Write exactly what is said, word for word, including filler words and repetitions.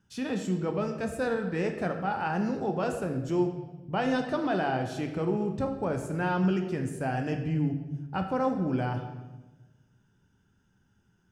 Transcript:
Shi ne shugaban ƙasar da ya karɓa a hannun Obasanjo bayan ya kammala shekaru takwas na mulkinsa na biyu a farar hula.